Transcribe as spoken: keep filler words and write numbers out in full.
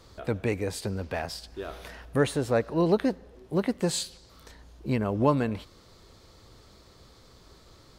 yeah. the biggest and the best. Yeah. Versus like, well, look at look at this, you know, woman.